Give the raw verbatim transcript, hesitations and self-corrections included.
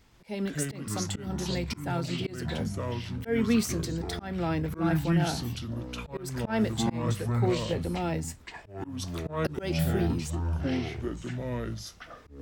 became extinct some two hundred eighty thousand years ago, very recent in the timeline of life on Earth. It was climate change that caused their demise, a great freeze.